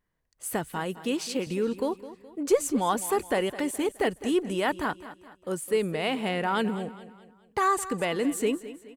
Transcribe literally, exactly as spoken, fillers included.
صفائی کے شیڈول کو جس مؤثر طریقے سے ترتیب دیا تھا اس سے میں حیران ہوں۔ Task balancing